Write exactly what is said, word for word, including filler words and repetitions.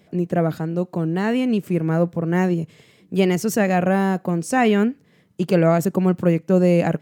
ni trabajando con nadie, ni firmado por nadie. Y en eso se agarra con Zion y que lo hace como el proyecto de Ar-